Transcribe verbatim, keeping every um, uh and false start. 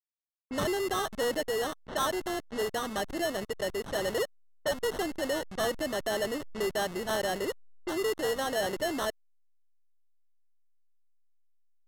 నలంద, బోధగయ, సారనాథ్ లేదా మథుర వంటి ప్రదేశాలను పెద్ద సంఖ్యలో బౌద్ధ మతాలను లేదా విహారాలు హిందూ దేవాలయాలుగా మారి